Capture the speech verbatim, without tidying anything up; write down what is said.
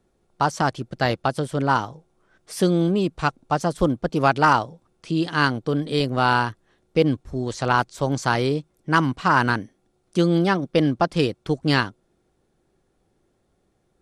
ประชาธิปไตยประชาชนลาวซึ่งมีพรรคประชาชนปฏิวัติลาวที่อ้างตนเองว่าเป็นผู้ฉลาดสงสัยนำผ้านั้นจึงยังเป็นประเทศทุกข์ยาก